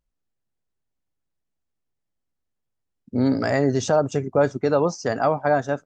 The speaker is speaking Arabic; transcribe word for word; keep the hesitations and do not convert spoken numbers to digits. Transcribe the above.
مم، يعني تشتغل بشكل كويس وكده. بص يعني اول حاجه انا شايف